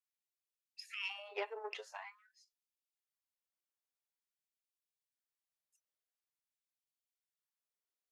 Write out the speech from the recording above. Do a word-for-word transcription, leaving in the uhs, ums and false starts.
Sí, ya hace muchos años.